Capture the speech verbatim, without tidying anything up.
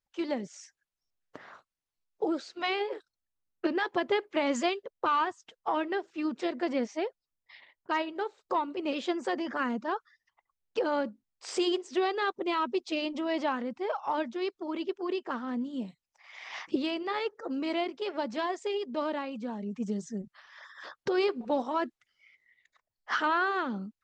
Calculus उसमें ना पता है प्रेजेंट पास्ट और ना फ्यूचर का जैसे काइंड ऑफ कॉम्बिनेशन सा दिखाया था। सीन्स जो है ना अपने आप ही चेंज हुए जा रहे थे और जो ये पूरी की पूरी कहानी है ये ना एक मिरर की वजह से ही दोहराई जा रही थी जैसे। तो ये बहुत हाँ